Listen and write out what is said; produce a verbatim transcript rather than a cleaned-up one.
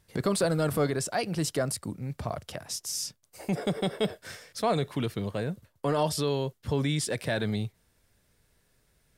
Willkommen zu einer neuen Folge des eigentlich ganz guten Podcasts. Es war eine coole Filmreihe. Und auch so Police Academy.